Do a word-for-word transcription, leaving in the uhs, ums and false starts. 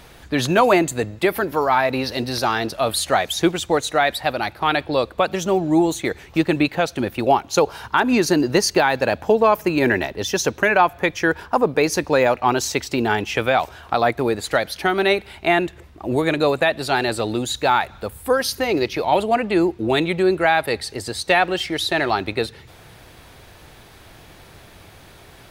There's no end to the different varieties and designs of stripes. Supersport stripes have an iconic look, but there's no rules here. You can be custom if you want. So I'm using this guide that I pulled off the internet. It's just a printed off picture of a basic layout on a sixty-nine Chevelle. I like the way the stripes terminate, and we're going to go with that design as a loose guide. The first thing that you always want to do when you're doing graphics is establish your center line, because